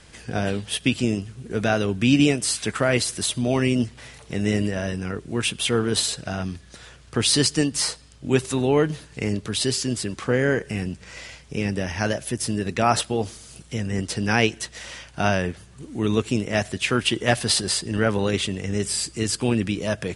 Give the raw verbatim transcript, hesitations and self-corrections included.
uh, speaking about obedience to Christ this morning, and then uh, in our worship service, um, persistence with the Lord and persistence in prayer, and and uh, how that fits into the gospel. And then tonight, uh, we're looking at the church at Ephesus in Revelation, and it's it's going to be epic.